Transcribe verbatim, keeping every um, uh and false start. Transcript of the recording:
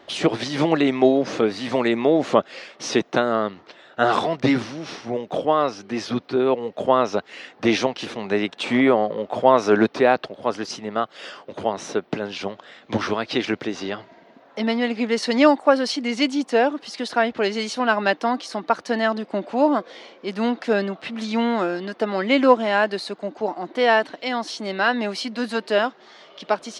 sur Vivons les Mauves. Vivons les Mauves, c'est un, un rendez-vous où on croise des auteurs, on croise des gens qui font des lectures, on croise le théâtre, on croise le cinéma, on croise plein de gens. Bonjour, à qui ai-je le plaisir ? Emmanuel Grivelet-Saunier, on croise aussi des éditeurs, puisque je travaille pour les éditions L'Harmattan, qui sont partenaires du concours. Et donc, nous publions notamment les lauréats de ce concours en théâtre et en cinéma, mais aussi d'autres auteurs qui participent